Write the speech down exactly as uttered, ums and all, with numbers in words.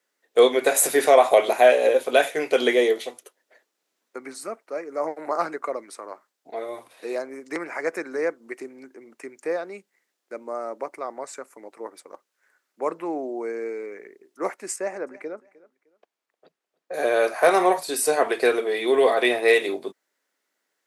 لو بتحصل فيه فرح ولا حاجة في الآخر أنت اللي جاي مش أكتر. بالظبط. اي لا، هم اهل كرم بصراحه. اه. يعني دي من الحاجات اللي هي بتم... بتمتعني لما بطلع مصيف في مطروح بصراحه. برضو آه، رحت الساحل قبل كده. آه، الحقيقة أنا ما رحتش الساحل قبل كده، اللي بيقولوا عليها غالي